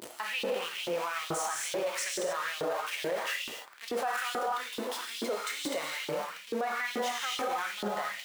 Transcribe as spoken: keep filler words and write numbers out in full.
If I follow you till Tuesday, you might manage to help me on Monday.